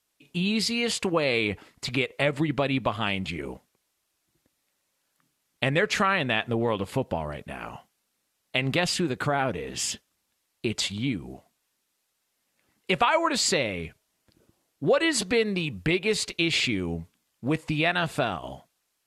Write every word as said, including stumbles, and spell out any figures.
easiest way to get everybody behind you. And they're trying that in the world of football right now. And guess who the crowd is? It's you. If I were to say, what has been the biggest issue with the N F L